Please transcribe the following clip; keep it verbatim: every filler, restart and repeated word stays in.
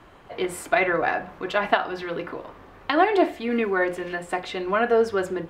is spiderweb, which I thought was really cool. I learned a few new words in this section. One of those was